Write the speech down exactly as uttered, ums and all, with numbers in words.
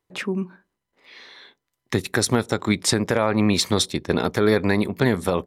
Čum. Teďka jsme v takové centrální místnosti. Ten ateliér není úplně velký,